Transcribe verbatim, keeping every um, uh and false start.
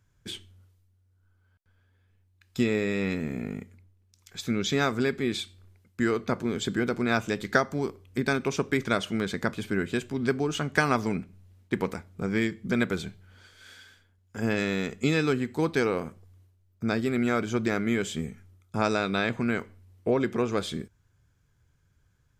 και στην ουσία βλέπεις ποιότητα που, σε ποιότητα που είναι άθλια, και κάπου ήταν τόσο πίχτρα, ας πούμε, σε κάποιες περιοχές που δεν μπορούσαν καν να δουν τίποτα, δηλαδή δεν έπαιζε. Ε, είναι λογικότερο να γίνει μια οριζόντια μείωση, αλλά να έχουν όλη πρόσβαση